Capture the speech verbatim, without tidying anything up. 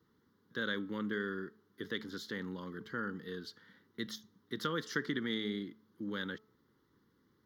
that I wonder if they can sustain longer term is it's it's always tricky to me when a